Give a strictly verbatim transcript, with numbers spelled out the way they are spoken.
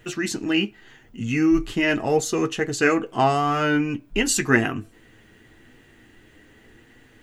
Just recently, you can also check us out on Instagram.